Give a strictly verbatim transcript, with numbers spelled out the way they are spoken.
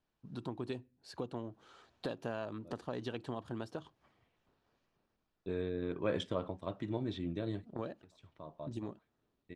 de ton côté? C'est quoi ton... T'as, t'as, t'as travaillé directement après le master? Euh, ouais, je te raconte rapidement, mais j'ai une dernière Ouais, question par rapport à ça. dis-moi.